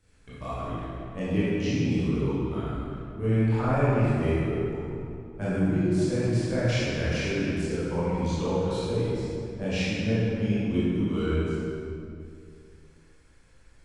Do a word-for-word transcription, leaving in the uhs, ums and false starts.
body, and yet genial old man were entirely favorable, and the real satisfaction had showed itself on his daughter's face as she met me with the words,